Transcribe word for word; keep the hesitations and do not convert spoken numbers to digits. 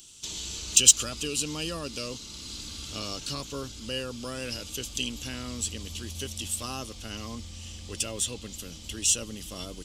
Just crap that was in my yard though. Uh, copper bear bred, I had fifteen pounds, it gave me three fifty-five a pound, which I was hoping for three seventy-five.